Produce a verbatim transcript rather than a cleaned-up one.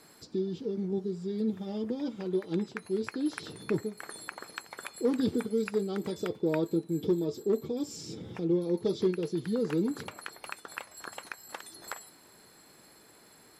die ich irgendwo gesehen habe. Hallo Antje, grüß dich. Und ich begrüße den Landtagsabgeordneten Thomas Okos. Hallo Herr Okos, schön, dass Sie hier sind.